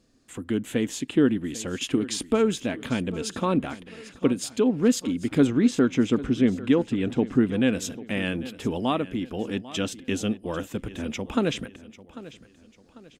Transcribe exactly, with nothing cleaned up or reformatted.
for good faith security research to expose that kind of misconduct, but it's still risky because researchers are presumed guilty until proven innocent, and to a lot of people, it just isn't worth the potential punishment.